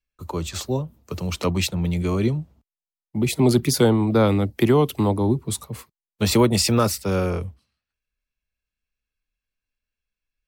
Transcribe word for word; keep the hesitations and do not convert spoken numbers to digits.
какое число, потому что обычно мы не говорим. Обычно мы записываем, да, наперед, много выпусков. Но сегодня семнадцатое